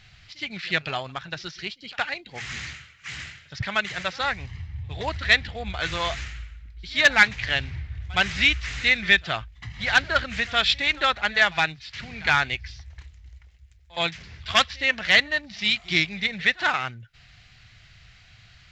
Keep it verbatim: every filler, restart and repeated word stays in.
richtigen vier Blauen machen. Das ist richtig beeindruckend. Das kann man nicht anders sagen. Rot rennt rum, also hier lang rennen. Man sieht den Witter. Die anderen Witter stehen dort an der Wand, tun gar nichts. Und trotzdem rennen sie gegen den Witter an.